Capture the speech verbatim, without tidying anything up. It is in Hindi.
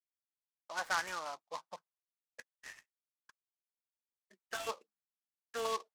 तो आसानी होगा आपको। तो तो